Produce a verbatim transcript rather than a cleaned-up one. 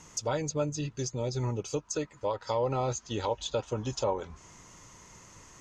neunzehnhundertzweiundzwanzig bis neunzehnhundertvierzig war Kaunas die Hauptstadt von Litauen.